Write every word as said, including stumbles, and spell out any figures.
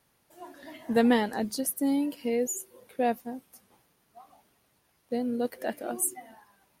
The man, adjusting his cravat, then looked at us.